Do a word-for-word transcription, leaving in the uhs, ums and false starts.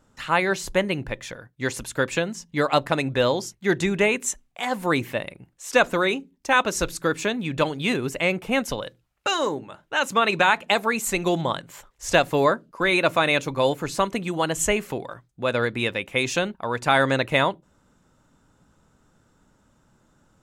entire spending picture. Your subscriptions, your upcoming bills, your due dates, everything. Step three, tap a subscription you don't use and cancel it. Boom! That's money back every single month. Step four, create a financial goal for something you want to save for, whether it be a vacation, a retirement account,